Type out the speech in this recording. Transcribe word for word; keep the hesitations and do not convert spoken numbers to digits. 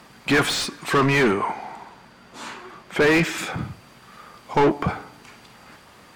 gifts from you: faith, hope,